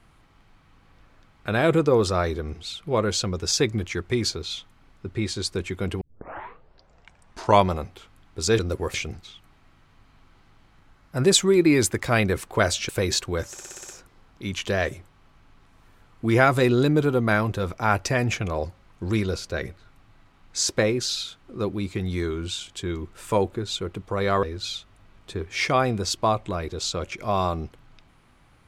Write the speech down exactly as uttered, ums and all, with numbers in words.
And out of those items, what are some of the signature pieces, the pieces that you're going to prominent position that were options? And this really is the kind of question faced with each day. We have a limited amount of attentional real estate, space that we can use to focus or to prioritize, to shine the spotlight as such on